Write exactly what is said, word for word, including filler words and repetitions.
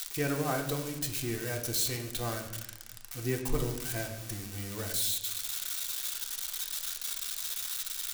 He had arrived only to hear at the same time the acquittal and the arrest.